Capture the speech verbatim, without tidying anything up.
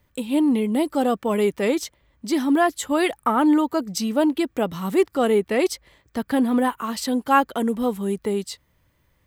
एहन निर्णय करय पड़ैत अछि जे हमरा छोड़ि आन लोकक जीवनकेँ प्रभावित करैत अछि तखन हमरा आशंकाक अनुभव होइत अछि।